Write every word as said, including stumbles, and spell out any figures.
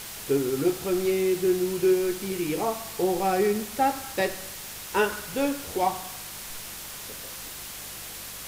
Le premier de nous deux qui rira aura une tapette. Un, deux, trois.